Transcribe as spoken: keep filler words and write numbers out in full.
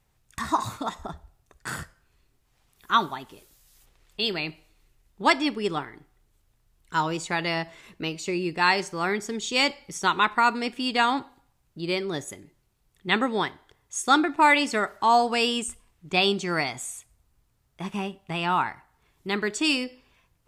I don't like it. Anyway, what did we learn? I always try to make sure you guys learn some shit. It's not my problem if you don't. You didn't listen. Number one, slumber parties are always dangerous. Okay, they are. Number two,